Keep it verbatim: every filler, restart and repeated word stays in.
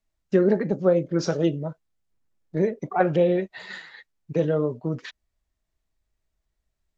Yo creo que te puede incluso reír más. ¿Eh? ¿Cuál de, de los cutres?